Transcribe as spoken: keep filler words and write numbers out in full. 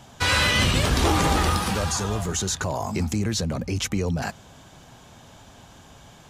Godzilla versus Kong in theaters and on H B O Max.